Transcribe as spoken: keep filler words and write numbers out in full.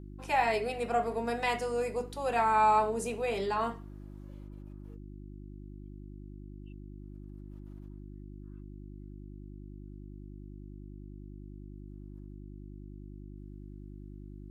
Ok, quindi proprio come metodo di cottura usi quella?